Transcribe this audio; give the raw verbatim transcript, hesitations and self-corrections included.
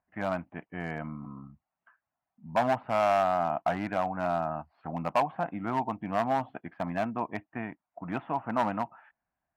Efectivamente. Eh, vamos a, a ir a una segunda pausa y luego continuamos examinando este curioso fenómeno